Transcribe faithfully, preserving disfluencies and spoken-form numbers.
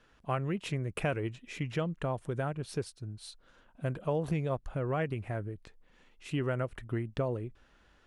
On reaching the carriage, she jumped off without assistance, and holding up her riding habit, she ran up to greet Dolly.